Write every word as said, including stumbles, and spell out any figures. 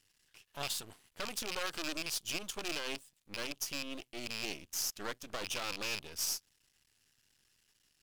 Awesome. Coming to America released June twenty-ninth, nineteen eighty-eight, directed by John Landis.